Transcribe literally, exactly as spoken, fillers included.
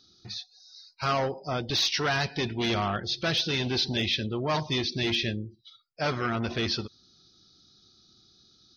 how uh, distracted we are, especially in this nation, the wealthiest nation ever on the face of the earth.